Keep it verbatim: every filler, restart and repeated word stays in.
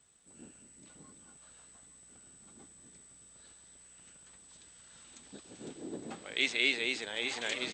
Easy, easy, easy now, easy now, easy.